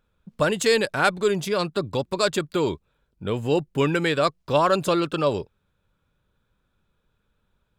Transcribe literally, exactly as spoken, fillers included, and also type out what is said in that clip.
పనిచేయని app గురించి అంత గొప్పగా చెప్తూ నువ్వు పుండు మీద కారం చల్లుతున్నావు.